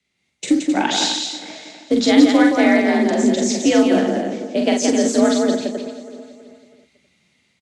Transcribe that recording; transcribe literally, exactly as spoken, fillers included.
Toothbrush. The Gen four Theragun doesn't just feel good, it gets to the source of the